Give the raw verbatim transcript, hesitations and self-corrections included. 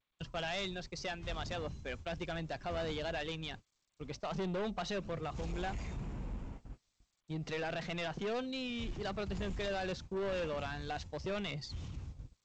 para él, no es que sean demasiados, pero prácticamente acaba de llegar a línea porque estaba haciendo un paseo por la jungla. Y entre la regeneración y, y la protección que le da el escudo de Doran, las pociones